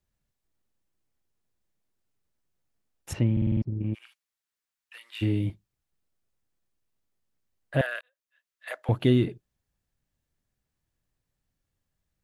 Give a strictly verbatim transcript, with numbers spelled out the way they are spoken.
Sim, entendi. É, é porque